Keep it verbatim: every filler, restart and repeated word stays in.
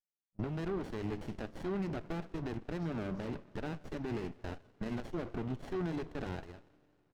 Numerose le citazioni da parte del premio Nobel Grazia Deledda nella sua produzione letteraria.